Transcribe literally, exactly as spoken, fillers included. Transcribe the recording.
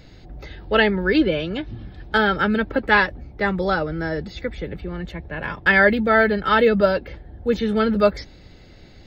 what I'm reading, um, I'm gonna put that down below in the description if you want to check that out. I already borrowed an audiobook, which is one of the books